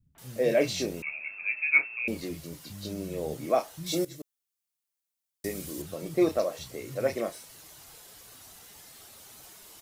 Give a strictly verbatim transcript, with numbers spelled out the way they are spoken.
えー、来週ににじゅういちにち金曜日は新宿全部嘘にて歌わせていただきます。